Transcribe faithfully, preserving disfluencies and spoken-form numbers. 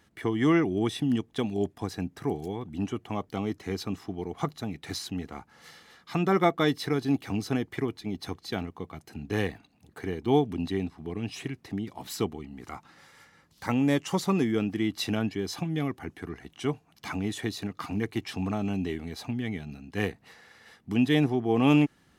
표율 오십육 점 오 퍼센트로 민주통합당의 대선 후보로 확정이 됐습니다. 한 달 가까이 치러진 경선의 피로증이 적지 않을 것 같은데 그래도 문재인 후보는 쉴 틈이 없어 보입니다. 당내 초선 의원들이 지난주에 성명을 발표를 했죠. 당의 쇄신을 강력히 주문하는 내용의 성명이었는데 문재인 후보는